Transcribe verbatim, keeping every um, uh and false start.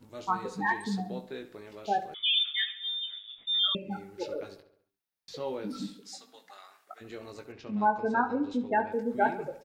ważny jest dzień soboty, ponieważ i przy okazji Sołec, sobota będzie ona zakończona koncertem zespołu Queen.